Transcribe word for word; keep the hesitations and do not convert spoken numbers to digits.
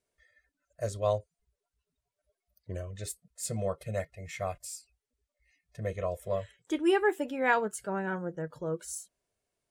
as well. You know, just some more connecting shots to make it all flow. Did we ever figure out what's going on with their cloaks?